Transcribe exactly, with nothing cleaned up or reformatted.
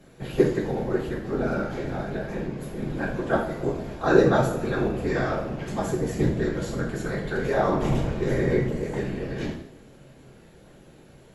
Gente como por ejemplo la, la, la, el, el narcotráfico, además de la búsqueda más eficiente de personas que se han extraviado, eh, el, el,